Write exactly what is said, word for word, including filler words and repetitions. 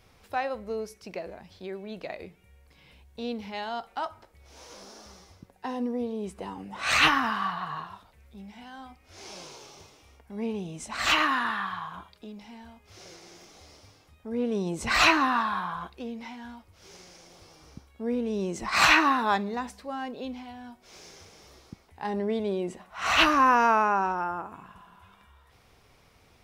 Five of those together. Here we go. Inhale up and release down. Ha! Inhale, release. Ha! Inhale, release. Ha! Inhale, release. Ha! And last one. Inhale and release. Ha!